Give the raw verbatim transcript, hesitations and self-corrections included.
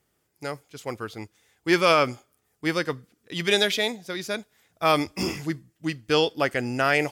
No, just one person. We have a, we have like a, you've been in there, Shane? Is that what you said? Um, we we built like a nine